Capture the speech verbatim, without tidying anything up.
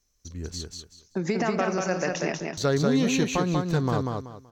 Witam bardzo serdecznie. Zajmuje się Pani tematem